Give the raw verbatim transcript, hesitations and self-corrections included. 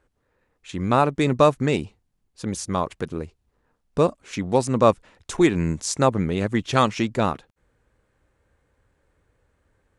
"She might have been above me," said Missus March bitterly, "but she wasn't above tweeting and snubbing me every chance she got."